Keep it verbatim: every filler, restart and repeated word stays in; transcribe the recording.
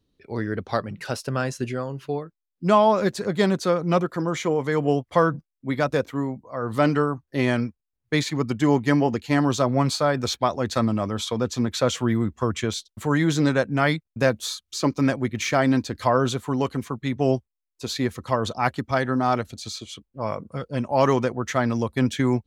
or your department customize the drone for? No, it's again, it's another commercial available part. We got that through our vendor, and basically with the dual gimbal, the camera's on one side, the spotlight's on another. So that's an accessory we purchased. If we're using it at night, that's something that we could shine into cars if we're looking for people to see if a car is occupied or not, if it's a, uh, an auto that we're trying to look into.